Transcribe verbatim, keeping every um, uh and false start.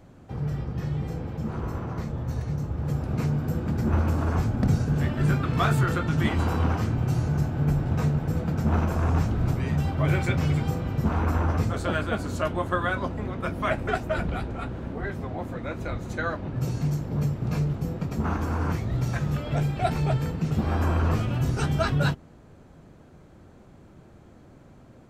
Is it the bus or is it the beat? The beat. Oh, is it, is it, oh, so that's, that's a subwoofer rattling? What the fuck is that? Where's the woofer? That sounds terrible.